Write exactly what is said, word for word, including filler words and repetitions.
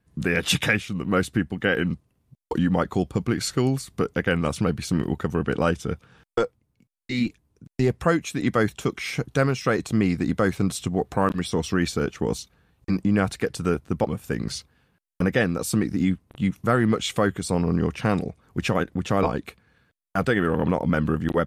the education that most people get in what you might call public schools. But again, that's maybe something we'll cover a bit later. But the the approach that you both took sh- demonstrated to me that you both understood what primary source research was, and you know how to get to the, the bottom of things. And again, that's something that you, you very much focus on on your channel, which I which I like. Now, don't get me wrong, I'm not a member of your web